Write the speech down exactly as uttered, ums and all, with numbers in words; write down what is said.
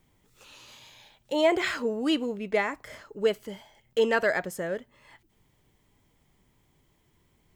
And we will be back with another episode.